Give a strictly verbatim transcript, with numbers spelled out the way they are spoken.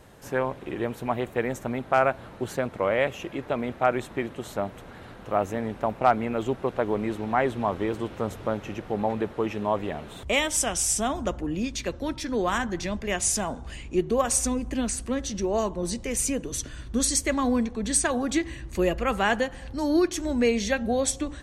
Iremos ser uma referência também para o Centro-Oeste e também para o Espírito Santo, trazendo então para Minas o protagonismo mais uma vez do transplante de pulmão depois de nove anos. Essa ação da política continuada de ampliação e doação e transplante de órgãos e tecidos do Sistema Único de Saúde foi aprovada no último mês de agosto